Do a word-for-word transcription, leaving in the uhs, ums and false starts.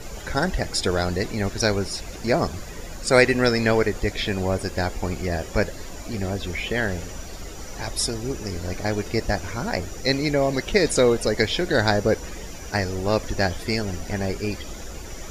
context around it, you know, because I was young. So I didn't really know what addiction was at that point yet. But, you know, as you're sharing, absolutely, like I would get that high. And, you know, I'm a kid, so it's like a sugar high, but I loved that feeling. And I ate